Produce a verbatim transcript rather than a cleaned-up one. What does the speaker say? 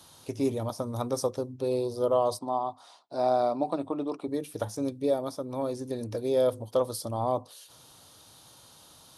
كتير، يعني مثلًا هندسة، طِب، زراعة، صناعة، آآ ممكن يكون له دور كبير في تحسين البيئة مثلًا إن هو يزيد الإنتاجية في مختلف الصناعات.